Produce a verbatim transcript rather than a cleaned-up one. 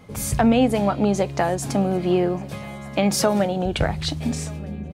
It's amazing what music does to move you in so many new directions.